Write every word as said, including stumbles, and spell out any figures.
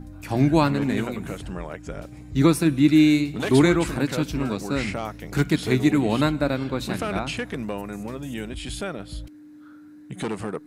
경고하는 내용입니다. 이것을 미리 노래로 가르쳐주는 것은 그렇게 되기를 원한다라는 것이 아니라